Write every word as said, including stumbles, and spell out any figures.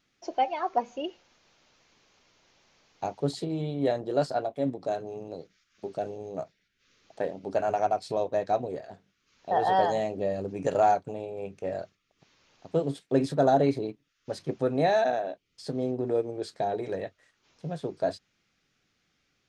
Sukanya apa sih? Aku sih yang jelas anaknya bukan bukan apa ya, bukan anak-anak slow kayak kamu ya. Aku sukanya Heeh. yang kayak lebih gerak nih, kayak aku lagi suka lari sih. Meskipun ya seminggu dua minggu sekali lah ya. Cuma suka sih.